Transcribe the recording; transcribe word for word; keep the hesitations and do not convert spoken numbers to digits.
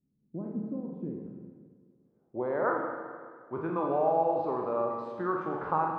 Like a salt shaker. Where? Within the walls or the spiritual confines